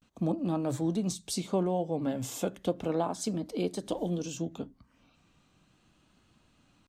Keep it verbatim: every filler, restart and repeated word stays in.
Ik moet naar een voedingspsycholoog om mijn fucked-up relatie met eten te onderzoeken.